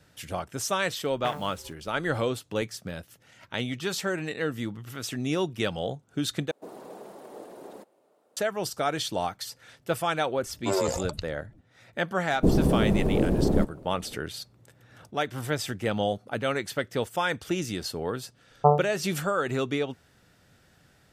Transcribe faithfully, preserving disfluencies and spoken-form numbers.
Monster Talk, the science show about monsters. I'm your host, Blake Smith, and you just heard an interview with Professor Neil Gemmell, who's conducted several Scottish lochs to find out what species live there, and perhaps to find any undiscovered monsters. Like Professor Gemmell, I don't expect he'll find plesiosaurs, but as you've heard, he'll be able